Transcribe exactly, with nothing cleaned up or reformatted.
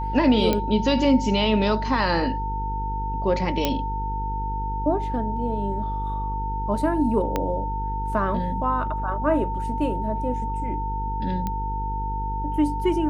那你你最近几年有没有看国产电影？国产电影好像有《繁花》，《繁花》也不是电影，它电视剧。嗯，最最近